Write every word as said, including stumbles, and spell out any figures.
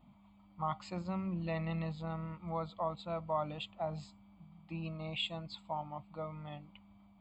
Marxism-Leninism was also abolished as the nation's form of government.